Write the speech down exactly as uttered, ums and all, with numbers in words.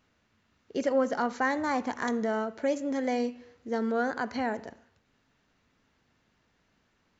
It was a fine night, and presently the moon appeared.